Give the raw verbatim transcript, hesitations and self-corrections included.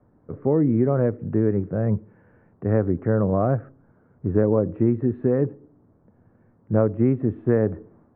for you. You don't have to do anything to have eternal life. Is that what Jesus said? No, Jesus said,